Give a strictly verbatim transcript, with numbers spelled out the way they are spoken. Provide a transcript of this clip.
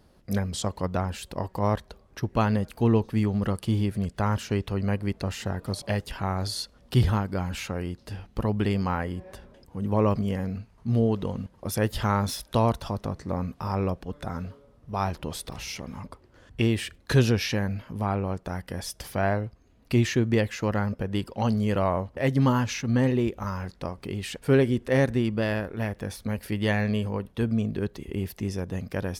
Nem szakadást akart, csupán egy kolokviumra kihívni társait, hogy megvitassák az egyház kihágásait, problémáit, hogy valamilyen módon az egyház tarthatatlan állapotán változtassanak. És közösen vállalták ezt fel, későbbiek során pedig annyira egymás mellé álltak, és főleg itt Erdélyben lehet ezt megfigyelni, hogy több mint öt évtizeden keresztül